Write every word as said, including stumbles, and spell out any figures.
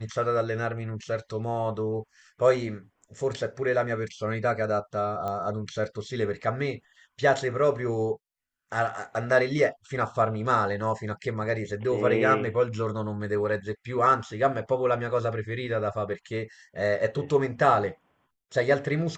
iniziato ad allenarmi in un certo modo, poi forse è pure la mia personalità che è adatta a- ad un certo stile, perché a me piace proprio a- a- andare lì e- fino a farmi male, no? Fino a che magari se devo fare gambe, Sì, poi il giorno non mi devo reggere più, anzi, gambe è proprio la mia cosa preferita da fare perché è, è tutto mentale. Cioè, gli altri